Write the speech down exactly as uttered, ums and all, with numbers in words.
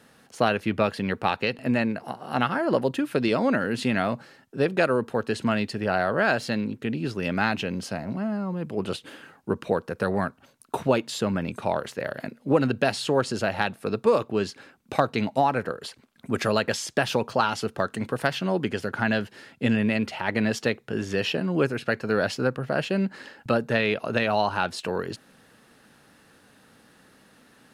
slide a few bucks in your pocket. And then on a higher level, too, for the owners, you know, they've got to report this money to the I R S. And you could easily imagine saying, well, maybe we'll just report that there weren't quite so many cars there. And one of the best sources I had for the book was parking auditors, which are like a special class of parking professional because they're kind of in an antagonistic position with respect to the rest of the profession, but they they all have stories.